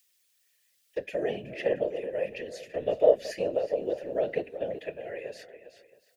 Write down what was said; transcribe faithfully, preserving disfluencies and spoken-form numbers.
The terrain generally ranges from above sea level with rugged mountain areas.